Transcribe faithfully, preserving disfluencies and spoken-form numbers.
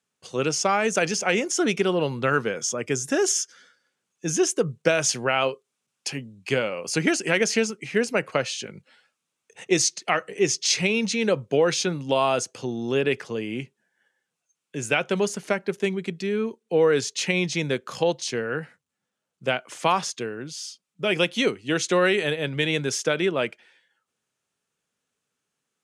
politicized, I just I instantly get a little nervous. Like, is this is this the best route to go? So here's I guess here's here's my question. Is are is changing abortion laws politically, is that the most effective thing we could do? Or is changing the culture that fosters, like like you, your story and, and many in this study, like